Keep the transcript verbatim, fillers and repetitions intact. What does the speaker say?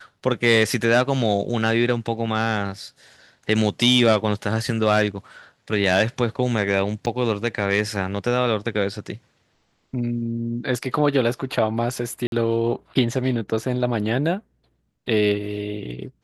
porque si te da como una vibra un poco más emotiva cuando estás haciendo algo, pero ya después como me da un poco de dolor de cabeza, ¿no te da dolor de cabeza a ti? Mm, es que como yo la escuchaba más estilo quince minutos en la mañana, eh,